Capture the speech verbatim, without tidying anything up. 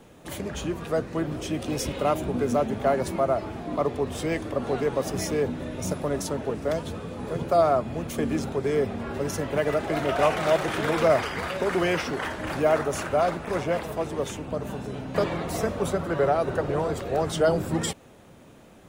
Definitivo que vai permitir aqui esse tráfego pesado de cargas para, para o Porto Seco, para poder abastecer essa conexão importante. Então a gente está muito feliz de poder fazer essa entrega da perimetral, com uma obra que muda todo o eixo viário da cidade e projeta Foz do Iguaçu para o futuro. Está cem por cento liberado, caminhões, pontes, já é um fluxo.